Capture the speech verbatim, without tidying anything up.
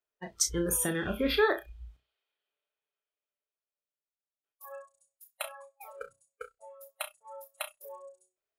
in the center of your shirt.